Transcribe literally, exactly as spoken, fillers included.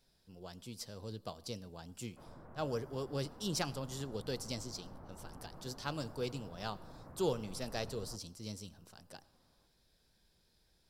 什么玩具车或者保健的玩具。但我我我印象中就是我对这件事情很反感，就是他们规定我要做女生该做的事情，这件事情很反感。